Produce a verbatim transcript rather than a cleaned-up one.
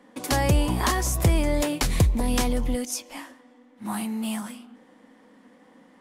Твои остыли, но я люблю тебя, мой милый.